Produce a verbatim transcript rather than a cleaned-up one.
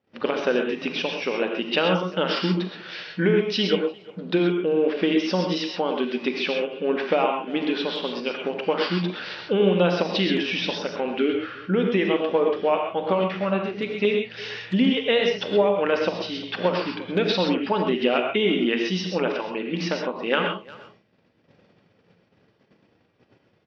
grâce à la détection sur la T quinze, un shoot. Le Tigre deux, on fait cent dix points de détection, on le farm mille deux cent soixante-dix-neuf pour trois shoots. On a sorti le S U cent cinquante-deux, le T vingt-trois E trois, encore une fois on l'a détecté. L'I S trois, on l'a sorti trois shoots, neuf cent huit points de dégâts. Et l'I S six, on l'a farmé mille cinquante et un.